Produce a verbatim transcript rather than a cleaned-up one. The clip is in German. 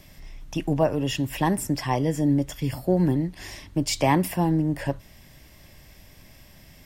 Die oberirdischen Pflanzenteile sind mit Trichomen mit sternförmigen Köpfen